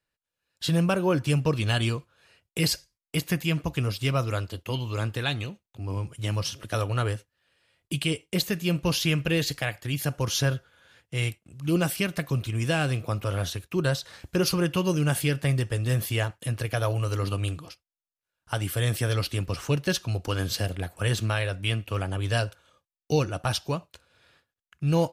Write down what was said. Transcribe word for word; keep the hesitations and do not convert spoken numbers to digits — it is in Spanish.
Sin embargo, el tiempo ordinario es este tiempo que nos lleva durante todo, durante el año, como ya hemos explicado alguna vez, y que este tiempo siempre se caracteriza por ser eh, de una cierta continuidad en cuanto a las lecturas, pero sobre todo de una cierta independencia entre cada uno de los domingos. A diferencia de los tiempos fuertes, como pueden ser la Cuaresma, el Adviento, la Navidad o la Pascua, no